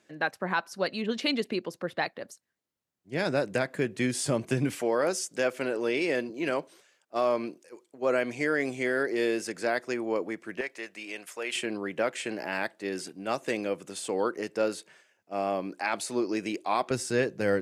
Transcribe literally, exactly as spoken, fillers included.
And that's perhaps what usually changes people's perspectives. Yeah, that, that could do something for us, definitely. And, you know, um, what I'm hearing here is exactly what we predicted. The Inflation Reduction Act is nothing of the sort. It does um, absolutely the opposite. There,